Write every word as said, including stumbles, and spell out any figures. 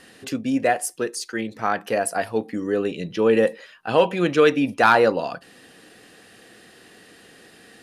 to be that Split Screen podcast. I hope you really enjoyed it. I hope you enjoyed the dialogue.